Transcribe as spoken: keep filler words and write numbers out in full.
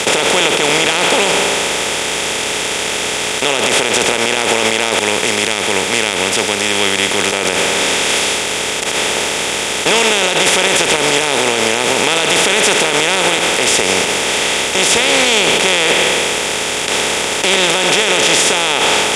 tra quello che è un miracolo, non la differenza tra miracolo, miracolo e miracolo, miracolo, non so quanti di voi vi ricordate, non la differenza tra miracolo e miracolo, ma la differenza tra miracoli e segni. I segni che il Vangelo ci sta